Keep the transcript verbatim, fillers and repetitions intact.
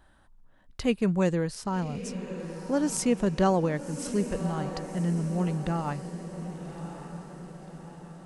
Take him where there is silence. Let us see if a Delaware can sleep at night and in the morning die.